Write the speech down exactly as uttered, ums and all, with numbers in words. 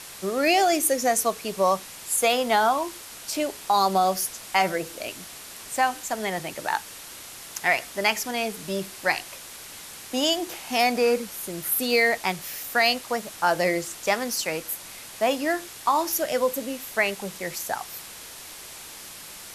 Really successful people say no to almost everything. So, something to think about. All right, the next one is be frank. Being candid, sincere, and frank with others demonstrates that you're also able to be frank with yourself.